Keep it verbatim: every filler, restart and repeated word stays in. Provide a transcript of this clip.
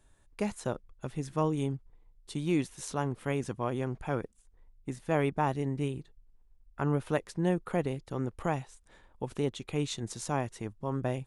get-up of his volume, to use the slang phrase of our young poets, is very bad indeed, and reflects no credit on the press of the Education Society of Bombay.